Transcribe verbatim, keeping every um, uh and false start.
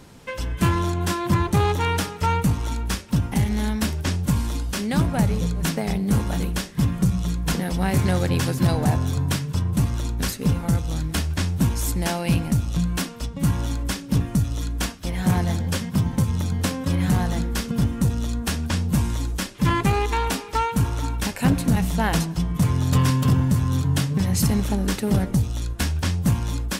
And um, nobody was there, nobody. You know, why nobody was nowhere. It was really horrible and snowing and in Harlem, in Harlem. I come to my flat and I stand in front of the door.